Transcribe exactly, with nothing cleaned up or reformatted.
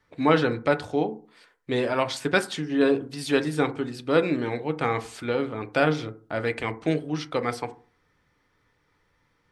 Moi, j'aime pas trop. Mais alors, je sais pas si tu vi- visualises un peu Lisbonne, mais en gros, t'as un fleuve, un Tage, avec un pont rouge comme à San